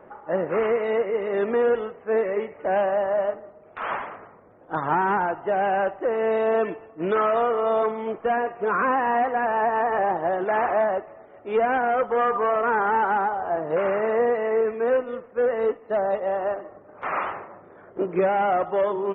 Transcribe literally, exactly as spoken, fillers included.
همل فيتان حاجتم نومتك على لك يا ابو ابراهيم الفتيان قبل